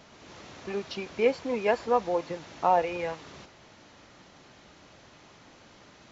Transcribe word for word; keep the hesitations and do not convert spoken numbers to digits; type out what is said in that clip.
Включи песню «Я свободен» ария.